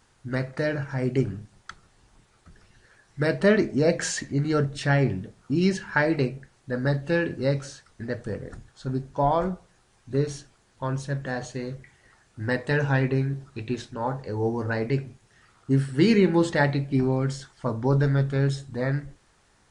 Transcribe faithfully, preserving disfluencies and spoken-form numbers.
Method hiding. Method X in your child is hiding the method X in the parent. So we call this concept as a method hiding. It is not a overriding. If we remove static keywords for both the methods, then